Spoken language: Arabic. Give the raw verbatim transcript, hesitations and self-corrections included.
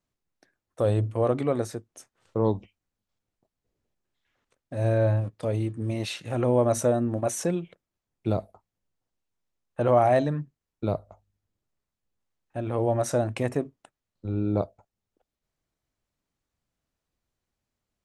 طيب هو راجل ولا ست؟ راجل. آه طيب ماشي، هل هو مثلا ممثل؟ لا. هل هو عالم؟ لا. هل هو مثلا كاتب؟ لا.